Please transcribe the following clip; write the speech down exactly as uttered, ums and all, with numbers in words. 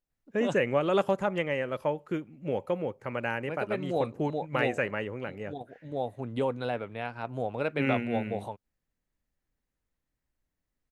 เฮ้ยเจ๋งว่ะแล้วแล้วเขาทำยังไงอ่ะแล้วเขาคือหมวกก็หมวกธรรมดานี่มันก็เป็นหมวกป่ะแล้วมีคนพูดหมวกหมวกไมค์ใส่ไมค์อยู่ข้างหลังเนี่ยหมวกหมวกหุ่นยนต์อะไรแบบเนี้ยครับหมวกมันก็จะเป็นแบบอืมอืมหมวกหมวกของ